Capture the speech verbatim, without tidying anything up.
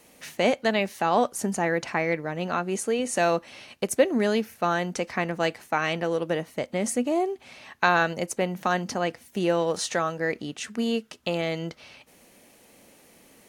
fit than I've felt since I retired running, obviously. So it's been really fun to kind of like find a little bit of fitness again. Um, it's been fun to like feel stronger each week, and